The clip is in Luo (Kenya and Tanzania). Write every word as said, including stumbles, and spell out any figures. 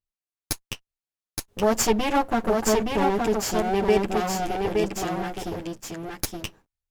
Wache biro kako biro kako chien ne bed gi chien ne bed gi maki odiochieng' makiny.